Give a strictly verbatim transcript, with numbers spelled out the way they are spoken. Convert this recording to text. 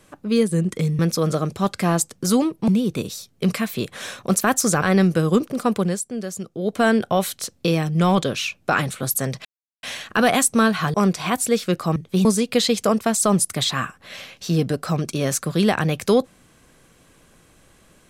Wir sind in zu unserem Podcast Zoom Venedig im Café. Und zwar zusammen mit einem berühmten Komponisten, dessen Opern oft eher nordisch beeinflusst sind. Aber erstmal hallo und herzlich willkommen wie Musikgeschichte und was sonst geschah. Hier bekommt ihr skurrile Anekdoten